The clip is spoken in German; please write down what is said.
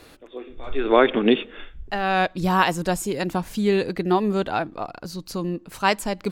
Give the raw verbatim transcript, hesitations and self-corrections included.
Auf solchen Partys war ich noch nicht. Äh, ja, also dass sie einfach viel genommen wird, so zum Freizeitgebrauch